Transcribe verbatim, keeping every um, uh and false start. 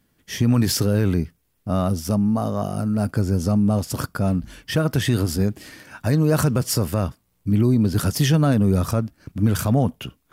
שמעון ישראלי, הזמר הענק הזה, זמר שחקן, שר את השיר הזה. היינו יחד בצבא, מילואים, איזה חצי שנה היינו יחד, במלחמות.